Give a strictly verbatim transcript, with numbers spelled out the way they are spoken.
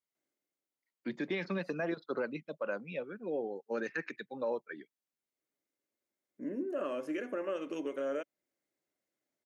¿Y tú tienes un escenario surrealista para mí, a ver, o, o deseas que te ponga otro yo? No, si quieres ponerme otro tú, porque la verdad